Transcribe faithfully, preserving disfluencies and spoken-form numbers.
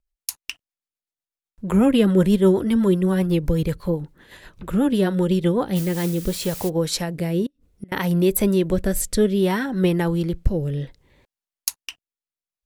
Gloria Mũrirũ nĩ mũini wa nyĩmbo irĩkũ? Gloria Mũrirũ ainaga nyĩmbo cia kũgoca Ngai na ainĩte nyĩmbo ta Story ya Mena Willy Paul.